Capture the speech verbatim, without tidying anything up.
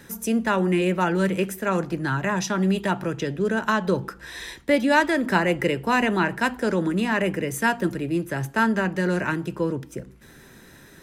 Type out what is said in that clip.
ținta unei evaluări extraordinare, așa numita procedură ad hoc, perioadă în care Greco a remarcat că România a regresat în privința standardelor anticorupție.